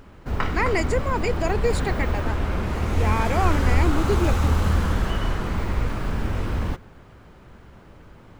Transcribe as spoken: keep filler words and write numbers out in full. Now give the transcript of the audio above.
நான் நிஜமாவே துரதிருஷ்டக்கட்டதான். யாரோ அவனை முதுகுல